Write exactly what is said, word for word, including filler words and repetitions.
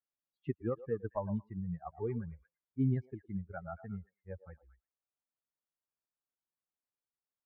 с четвертой дополнительными обоймами и несколькими гранатами эф один.